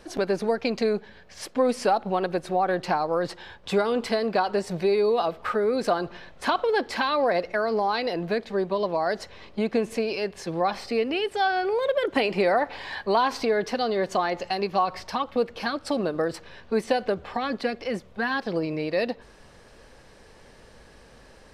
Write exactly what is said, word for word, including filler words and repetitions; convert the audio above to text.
Elizabeth is working to spruce up one of its water towers. Drone ten got this view of crews on top of the tower at Airline and Victory Boulevards. You can see it's rusty and needs a little bit of paint here. Last year, ten on your side's Andy Fox talked with council members who said the project is badly needed.